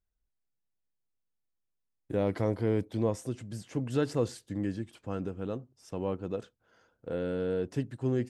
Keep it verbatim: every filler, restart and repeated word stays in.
Ya kanka evet dün aslında çok, biz çok güzel çalıştık dün gece kütüphanede falan sabaha kadar. Ee, tek bir konu